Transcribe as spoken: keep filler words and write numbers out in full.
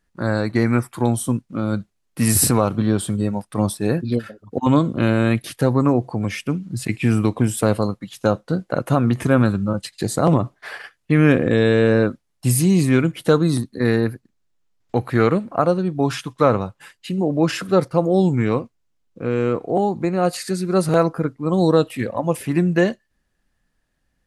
E, Game of Thrones'un e, dizisi var, biliyorsun, Game of Thrones diye. Biliyorum. Onun e, kitabını okumuştum. sekiz yüz dokuz yüz sayfalık bir kitaptı. Ta- Tam bitiremedim de açıkçası ama şimdi e, diziyi izliyorum, kitabı iz- e, okuyorum. Arada bir boşluklar var. Şimdi o boşluklar tam olmuyor. E, o beni açıkçası biraz hayal kırıklığına uğratıyor. Ama filmde